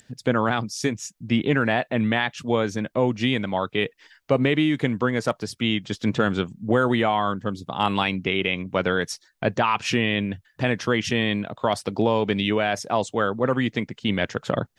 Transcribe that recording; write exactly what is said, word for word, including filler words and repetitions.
It's been around since the internet, and Match was an O G in the market. But maybe you can bring us up to speed just in terms of where we are in terms of online dating, whether it's adoption, penetration across the globe in the U S, elsewhere, whatever you think the key metrics are.